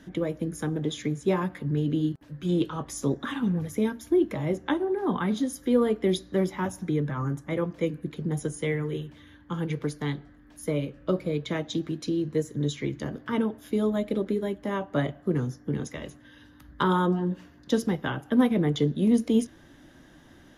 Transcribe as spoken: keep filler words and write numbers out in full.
Do I think some industries, yeah, could maybe be obsolete? I don't want to say obsolete, guys. I don't know. I just feel like there's, there's has to be a balance. I don't think we could necessarily one hundred percent say, okay, Chat G P T, this industry is done. I don't feel like it'll be like that, but who knows? Who knows, guys? Um, just my thoughts. And like I mentioned, use these